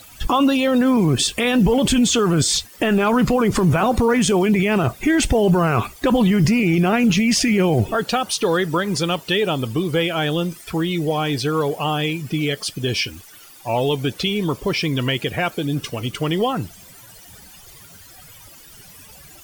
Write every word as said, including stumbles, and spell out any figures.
on-the-air news and bulletin service. And now reporting from Valparaiso, Indiana, here's Paul Brown, W D nine G C O. Our top story brings an update on the Bouvet Island three Y zero I D expedition. All of the team are pushing to make it happen in twenty twenty-one.